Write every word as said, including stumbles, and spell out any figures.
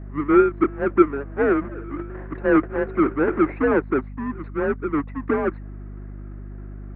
The that had them at home, the entire pasture of that, no shots, I've seen this man and no two dogs.